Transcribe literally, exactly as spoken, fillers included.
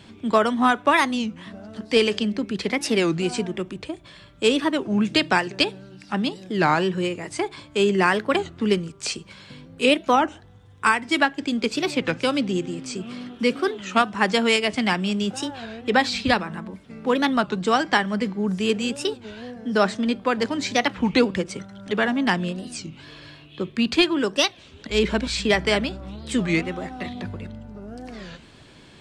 গরম হওয়ার পর আমি তেলে কিন্তু পিঠেটা ছেড়েও দিয়েছি, দুটো পিঠে। এইভাবে উল্টে পাল্টে আমি লাল হয়ে গেছে, এই লাল করে তুলে নিচ্ছি। এরপর আর যে বাকি তিনটে ছিল সেটাকেও আমি দিয়ে দিয়েছি। দেখুন সব ভাজা হয়ে গেছে, নামিয়ে নিয়েছি। এবার শিরা বানাবো। পরিমাণ মতো জল, তার মধ্যে গুড় দিয়ে দিয়েছি। দশ মিনিট পর দেখুন শিরাটা ফুটে উঠেছে। এবার আমি নামিয়ে নিয়েছি। তো পিঠেগুলোকে এইভাবে শিরাতে আমি চুবিয়ে দেবো একটা একটা করে।